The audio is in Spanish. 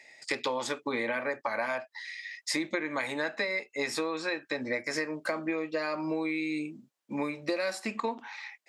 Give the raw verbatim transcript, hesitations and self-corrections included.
que todo se pudiera reparar. Sí, pero imagínate, eso se, tendría que ser un cambio ya muy, muy drástico